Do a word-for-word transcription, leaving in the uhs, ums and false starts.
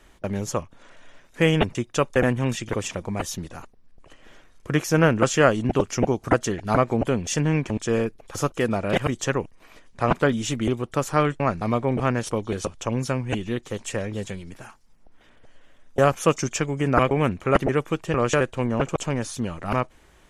라면서 회의는 직접 대면 형식일 것이라고 말했습니다. 브릭스는 러시아, 인도, 중국, 브라질, 남아공 등 신흥경제 다섯 개 나라의 협의체로 다음 달 이십이일부터 사흘 동안 남아공 요하네스버그에서 정상회의를 개최할 예정입니다. 이에 앞서 주최국인 남아공은 블라디미르 푸틴 러시아 대통령을 초청했으며 라마